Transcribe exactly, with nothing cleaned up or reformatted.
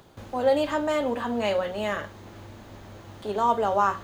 โอ้ยแล้วนี่ถ้าแม่รู้ทำไงวะเนี่ยกี่รอบแล้ววะ